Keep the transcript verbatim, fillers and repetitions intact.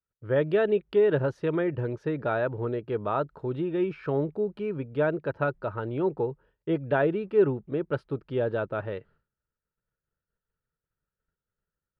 वैज्ञानिक के रहस्यमय ढंग से गायब होने के बाद खोजी गई शोंकू की विज्ञान कथा कहानियों को एक डायरी के रूप में प्रस्तुत किया जाता है।